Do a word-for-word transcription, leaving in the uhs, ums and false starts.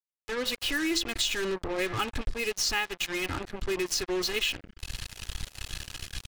There was a curious mixture in the boy of uncompleted savagery and uncompleted civilization.